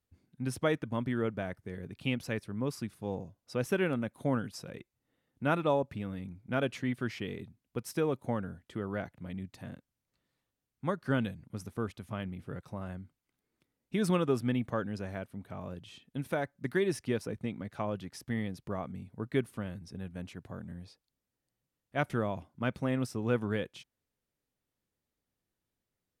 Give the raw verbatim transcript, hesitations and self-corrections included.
And despite the bumpy road back there, the campsites were mostly full, so I set it on a cornered site. Not at all appealing, not a tree for shade, but still a corner to erect my new tent. Mark Grundon was the first to find me for a climb. He was one of those many partners I had from college. In fact, the greatest gifts I think my college experience brought me were good friends and adventure partners. After all, my plan was to live rich.